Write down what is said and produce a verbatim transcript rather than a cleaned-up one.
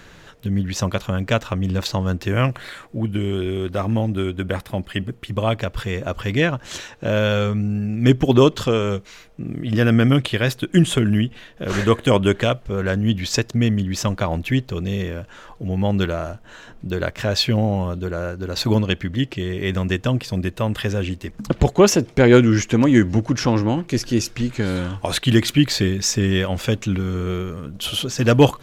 de mille huit cent quatre-vingt-quatre à mille neuf cent vingt et un, ou de, d'Armand de, de Bertrand Pibrac après, après-guerre. Euh, mais pour d'autres, euh, il y en a même un qui reste une seule nuit, euh, le Docteur Decap, euh, la nuit du sept mai mille huit cent quarante-huit. On est euh, au moment de la, de la création de la, de la Seconde République et, et dans des temps qui sont des temps très agités. Pourquoi cette période où justement il y a eu beaucoup de changements ? Qu'est-ce qui explique euh... Alors, ce qui l'explique, c'est, c'est en fait le, c'est d'abord